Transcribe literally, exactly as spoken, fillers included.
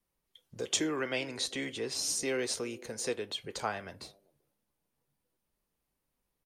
The two remaining Stooges seriously considered retirement.